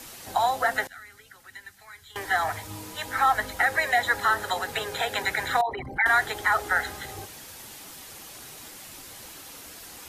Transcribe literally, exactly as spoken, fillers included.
All weapons are illegal within the quarantine zone. He promised every measure possible was being taken to control these anarchic outbursts.